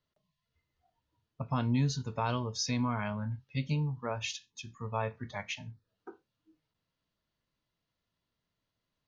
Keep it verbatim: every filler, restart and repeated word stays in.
Upon news of the Battle of Seymour Island, Pickering rushed to provide protection.